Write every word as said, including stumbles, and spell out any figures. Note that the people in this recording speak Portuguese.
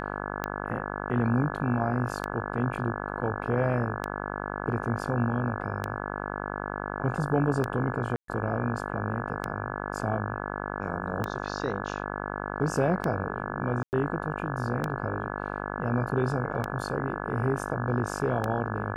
é, ele é muito mais potente do que qualquer pretensão humana, cara. Quantas bombas atômicas já estouraram nesse planeta, cara, sabe? É, não é o suficiente. Pois é, cara, mas é aí que eu tô te dizendo, cara. E a natureza, ela consegue restabelecer a ordem,